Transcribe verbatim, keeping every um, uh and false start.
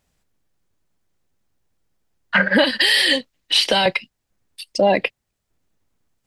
Stark, stark.